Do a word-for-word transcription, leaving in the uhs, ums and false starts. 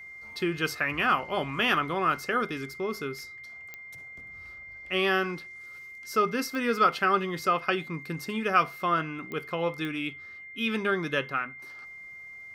to just hang out. Oh man, I'm going on a tear with these explosives. And so this video is about challenging yourself, how you can continue to have fun with Call of Duty even during the dead time.